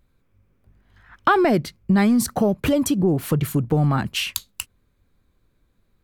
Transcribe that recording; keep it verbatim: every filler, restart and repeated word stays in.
Ahmed na im score plenty goal for di football match.